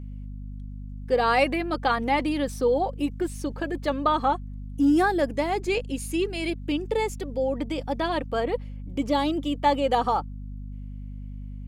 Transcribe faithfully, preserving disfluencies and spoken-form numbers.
कराए दे मकानै दी रसोऽ इक सुखद चंभा हा, इ'यां लगदा ऐ जे इस्सी मेरे पिंटरैस्ट बोर्ड दे अधार पर डिजाइन कीता गेदा हा!